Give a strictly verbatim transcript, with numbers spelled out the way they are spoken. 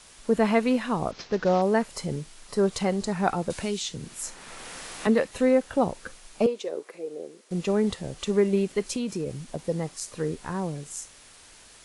With a heavy heart the girl left him to attend to her other patients, and at three o'clock Ajo came in and joined her to relieve the tedium of the next three hours.